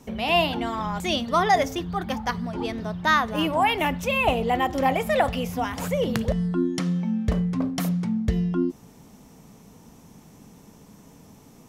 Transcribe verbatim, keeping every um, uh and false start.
Menos. Sí, vos lo decís porque estás muy bien dotada. Y bueno, che, la naturaleza lo quiso así.